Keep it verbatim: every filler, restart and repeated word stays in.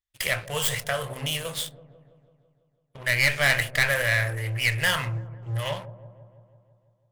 que apoya a Estados Unidos una guerra a la escala de, de Vietnam, ¿no?